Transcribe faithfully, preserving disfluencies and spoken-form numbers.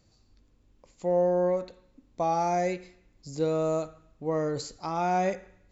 followed by the words I